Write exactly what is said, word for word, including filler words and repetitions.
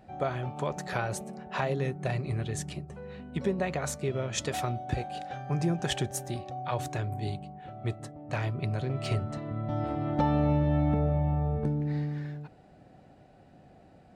beim Podcast Heile dein inneres Kind. Ich bin dein Gastgeber Stefan Peck und ich unterstütze dich auf deinem Weg mit deinem inneren Kind.